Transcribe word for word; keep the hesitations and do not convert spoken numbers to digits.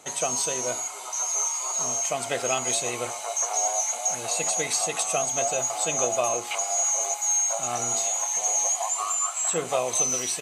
transceiver, uh, transmitter and receiver, a six v six transmitter, single valve, and two valves on the receiver.